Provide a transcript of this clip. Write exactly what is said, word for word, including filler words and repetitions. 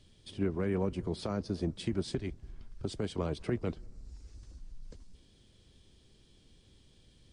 Institute of Radiological Sciences in Chiba City for specialised treatment.